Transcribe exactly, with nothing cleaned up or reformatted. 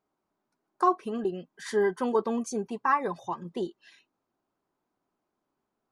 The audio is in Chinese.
高平陵是中国东晋第八任皇帝，